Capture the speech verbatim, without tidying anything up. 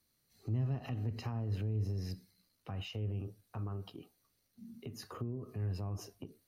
Never advertise razors by shaving a monkey. It's cruel and results